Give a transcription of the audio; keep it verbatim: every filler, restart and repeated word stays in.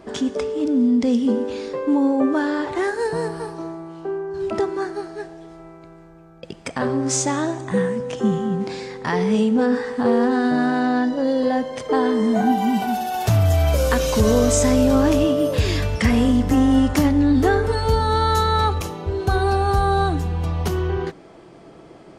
Hindi mo maramdaman, ikaw sa akin ay mahalaga. Ako sa'yo'y kaibigan lang.